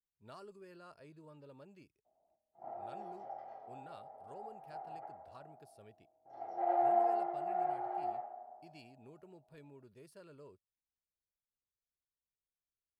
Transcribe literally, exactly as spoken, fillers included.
నాలుగు వేల ఐదు వందల మంది నన్లు ఉన్న రోమన్ కాథలిక్ ధార్మిక సమితి, రెండువేల పన్నెండు నాటికి ఇది నూట ముప్పై మూడు దేశాలలో